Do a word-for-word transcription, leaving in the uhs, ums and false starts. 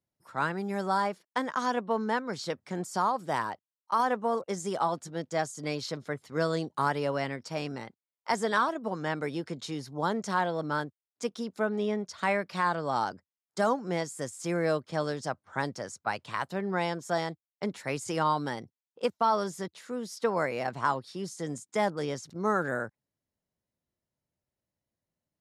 Crime in your life? An Audible membership can solve that. Audible is the ultimate destination for thrilling audio entertainment. As an Audible member, you can choose one title a month to keep from the entire catalog. Don't miss The Serial Killer's Apprentice by Katherine Ramsland and Tracy Ullman. It follows the true story of how Houston's deadliest murder